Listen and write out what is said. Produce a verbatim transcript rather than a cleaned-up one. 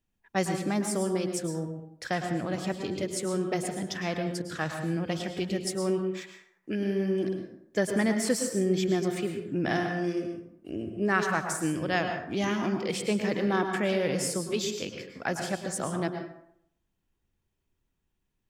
weiß nicht, meinen Soulmate zu treffen oder ich habe die Intention, bessere Entscheidungen zu treffen oder ich habe die Intention, hm, dass meine Zysten nicht mehr so viel, ähm, nachwachsen oder ja, und ich denke halt immer, Prayer ist so wichtig. Also, ich habe das auch in der